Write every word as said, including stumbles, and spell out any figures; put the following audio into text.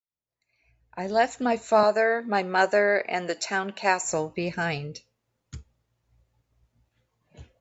I left my father, my mother, and the town castle behind.